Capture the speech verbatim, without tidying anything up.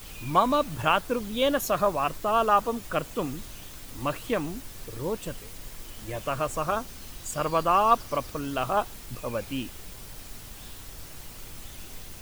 मम भ्रातृव्येन सह वार्तालापं कर्तुं मह्यं रोचते, यतः सः सर्वदा प्रफुल्लः भवति।